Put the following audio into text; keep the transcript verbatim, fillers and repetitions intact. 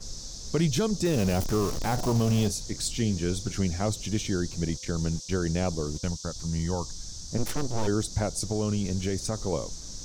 But he jumped in after acrimonious exchanges between House Judiciary Committee Chairman Jerry Nadler, the Democrat from New York, and Trump lawyers Pat Cipollone and Jay Sekulow.